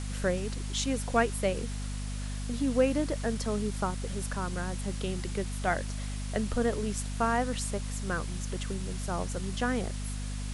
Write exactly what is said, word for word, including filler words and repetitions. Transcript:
Afraid, she is quite safe. And he waited until he thought that his comrades had gained a good start, and put at least five or six mountains between themselves and the giants.